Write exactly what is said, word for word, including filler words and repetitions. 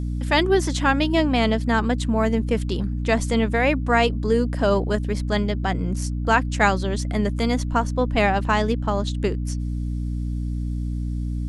The friend was a charming young man of not much more than fifty, dressed in a very bright blue coat with resplendent buttons, black trousers, and the thinnest possible pair of highly polished boots.